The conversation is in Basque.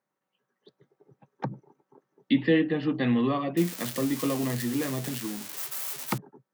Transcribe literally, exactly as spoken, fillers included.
Hitz egiten zuten moduagatik aspaldiko lagunak zirela ematen zuen.